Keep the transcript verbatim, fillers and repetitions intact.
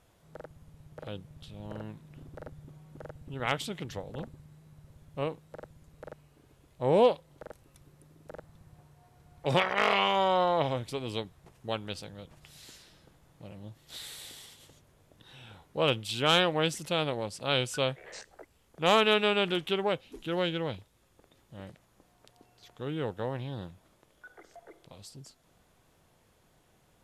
I don't... Can you actually control them? Oh. Oh! Oh! Except there's a one missing, but... Whatever. What a giant waste of time that was. Alright, so... No, no, no, no, dude, get away! Get away, get away! Alright. Screw you, go in here then. Bastards.